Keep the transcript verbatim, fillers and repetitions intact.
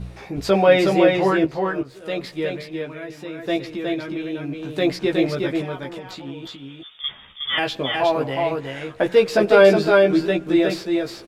In some ways, in some the, ways important, the important of Thanksgiving. Thanksgiving. When I say Thanksgiving, Thanksgiving I mean the Thanksgiving, Thanksgiving with a capital T, national holiday. holiday. I think sometimes, sometimes we think the, the